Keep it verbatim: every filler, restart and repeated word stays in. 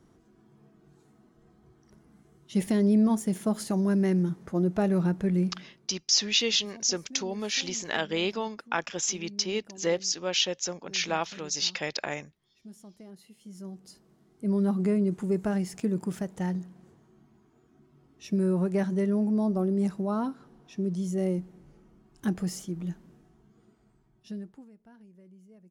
J'ai fait un immense effort sur moi-même pour ne pas le rappeler. Die psychischen Symptome schließen Erregung, Aggressivität, Selbstüberschätzung und Schlaflosigkeit ein. Je me sentais insuffisante et mon orgueil ne pouvait pas risquer le coup fatal. Je me regardais longuement dans le miroir, je me disais impossible. Je ne pouvais pas rivaliser avec